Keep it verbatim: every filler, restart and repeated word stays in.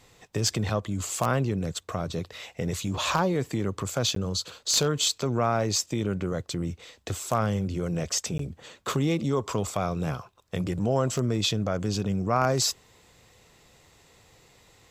This can help you find your next project, and if you hire theater professionals, search the Rise Theater directory to find your next team. Create your profile now and get more information by visiting Rise.